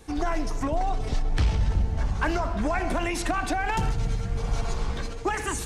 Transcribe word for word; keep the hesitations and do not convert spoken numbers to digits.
Ninth floor? And not one police car turn up? Where's the